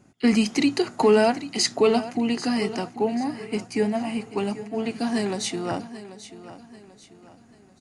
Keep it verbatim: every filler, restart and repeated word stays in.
El Distrito Escolar Escuelas Públicas de Tacoma gestiona las escuelas públicas de la ciudad.